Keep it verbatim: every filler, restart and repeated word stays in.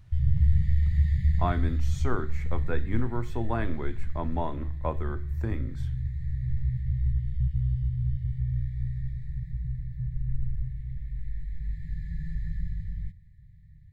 I'm in search of that universal language among other things.